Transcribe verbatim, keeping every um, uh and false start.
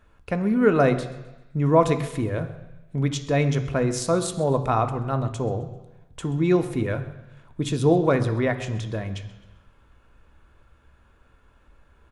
Can we relate neurotic fear, in which danger plays so small a part or none at all, to real fear, which is always a reaction to danger?